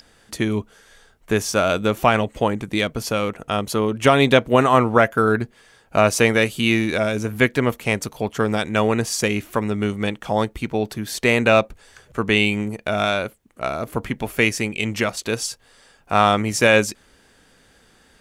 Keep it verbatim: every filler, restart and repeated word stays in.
to this uh, the final point of the episode. Um, so Johnny Depp went on record uh, saying that he uh, is a victim of cancel culture and that no one is safe from the movement, calling people to stand up for being uh, uh, for people facing injustice. Um, he says,